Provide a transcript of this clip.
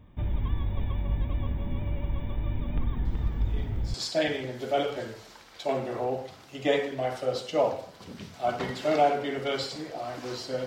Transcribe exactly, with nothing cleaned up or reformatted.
In sustaining and developing Toynbee Hall, he gave me my first job. I'd been thrown out of university. I was uh,